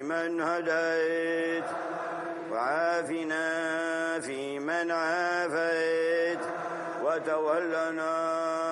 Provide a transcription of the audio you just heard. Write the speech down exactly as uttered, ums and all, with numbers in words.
من هديت وعافنا فيمن عافيت وتولنا